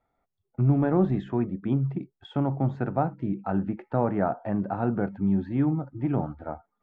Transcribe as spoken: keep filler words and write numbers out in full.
Numerosi suoi dipinti sono conservati al Victoria and Albert Museum di Londra.